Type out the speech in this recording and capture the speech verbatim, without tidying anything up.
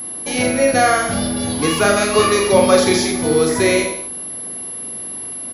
Inina, nisaba ngo nikomba shishi kose.